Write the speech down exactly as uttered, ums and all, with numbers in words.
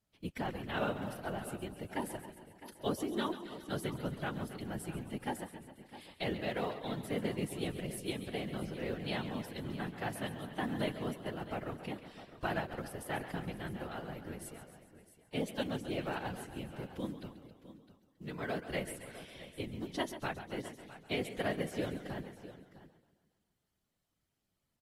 y caminábamos a la siguiente casa. O si no, nos encontramos en la siguiente casa. El mero once de diciembre siempre nos reuníamos en una casa no tan lejos de la parroquia para procesar caminando a la iglesia. Esto nos lleva al siguiente punto. Número tres. En muchas partes es tradición